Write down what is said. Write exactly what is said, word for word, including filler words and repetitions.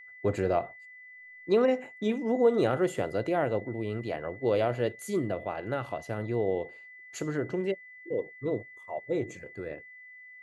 我知道，因为你如果你要是选择第二个露营点，如果要是近的话，那好像又是不是中间没有没有好位置？对。